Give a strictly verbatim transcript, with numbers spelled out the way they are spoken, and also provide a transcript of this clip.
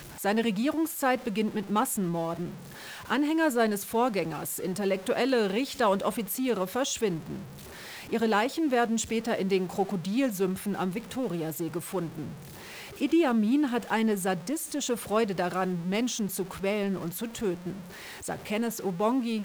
Seine Regierungszeit beginnt mit Massenmorden. Anhänger seines Vorgängers, Intellektuelle, Richter und Offiziere verschwinden. Ihre Leichen werden später in den Krokodilsümpfen am Viktoriasee gefunden. Idi Amin hat eine sadistische Freude daran, Menschen zu quälen und zu töten, sagt Kenneth Obongi,